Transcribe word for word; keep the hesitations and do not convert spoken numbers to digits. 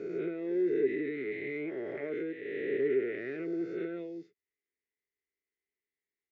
Animal cells.